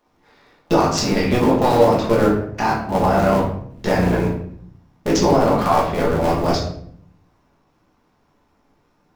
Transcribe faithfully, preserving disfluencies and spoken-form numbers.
.ca. Give them a follow on Twitter, at Milano Denman. It's Milano Coffee, everyone. West